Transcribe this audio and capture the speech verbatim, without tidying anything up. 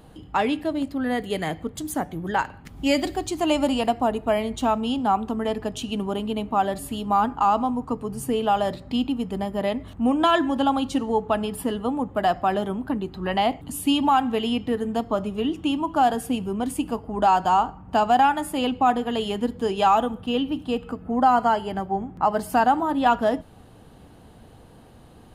அழிக்க வைத்துள்ளனர் என குற்றம் சாட்டியுள்ளார். எதிர்க்கட்சித் தலைவர் எடப்பாடி பழனிசாமி, நாம் தமிழர் கட்சியின் ஒருங்கிணைப்பாளர் சீமான், அமமுக பொதுச் செயலாளர் டிடிவி தினகரன், முன்னாள் முதலமைச்சர் ஓ பன்னீர்செல்வம் உட்பட பலரும் கண்டித்துள்ளனர். சீமான் வெளியிட்டிருந்த பதிவில் திமுக அரசை விமர்சிக்க கூடாதா, தவறான செயல்பாடுகளை எதிர்த்து யாரும் கேள்வி கேட்க கூடாதா எனவும் அவர் சரமாரியாக